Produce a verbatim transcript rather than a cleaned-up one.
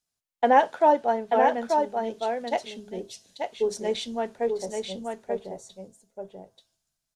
An outcry by environmental, outcry by environmental protection groups caused nationwide protests nationwide protests against the project.